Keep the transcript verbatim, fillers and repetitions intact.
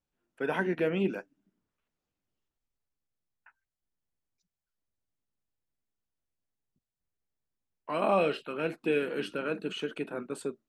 فدي حاجة جميلة. اه اشتغلت اشتغلت في شركة هندسة